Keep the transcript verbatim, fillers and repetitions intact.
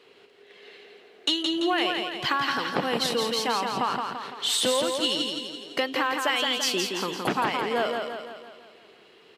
因为他很会说笑话，所以跟他在一起很快乐。